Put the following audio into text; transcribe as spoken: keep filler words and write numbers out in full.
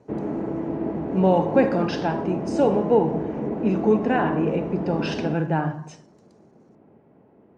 Mo quei constati suma buc, il cuntrari ei plitost la verdad.